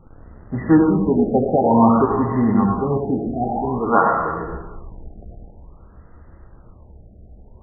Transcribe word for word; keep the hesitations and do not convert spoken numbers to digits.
I suoi titoli passavano a suo cugino, come si